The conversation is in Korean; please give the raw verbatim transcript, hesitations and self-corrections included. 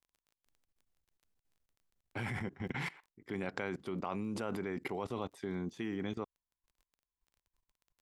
그 약간 좀 남자들의 교과서 같은 책이긴 해서